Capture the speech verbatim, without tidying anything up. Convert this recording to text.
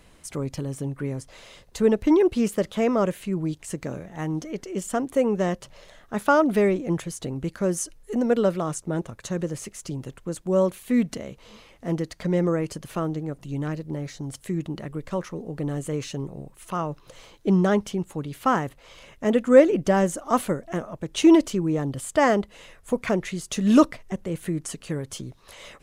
storytellers and griots, to an opinion piece that came out a few weeks ago. And it is something that I found very interesting because in the middle of last month, October the sixteenth, it was World Food Day, and it commemorated the founding of the United Nations Food and Agricultural Organization, or FAO, in nineteen forty-five. And it really does offer an opportunity, we understand, for countries to look at their food security.